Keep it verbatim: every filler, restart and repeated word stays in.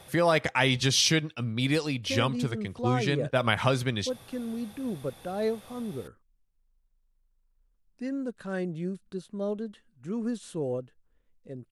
feel like I just shouldn't immediately jump to the conclusion that my husband is... What can we do but die of hunger? Then the kind youth dismounted, drew his sword, and